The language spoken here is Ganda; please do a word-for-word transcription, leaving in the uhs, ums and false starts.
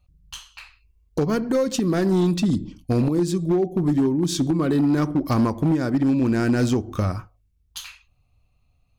Obadde okimanyi nti omwezi gw'okubiri oluusi gumala ennaku amakumi abiri mu munaana zokka?